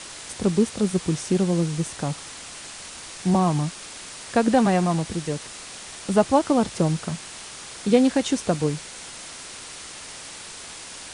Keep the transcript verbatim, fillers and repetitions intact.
Быстро запульсировала в висках. «Мама! Когда моя мама придет?» Заплакал Артемка. «Я не хочу с тобой».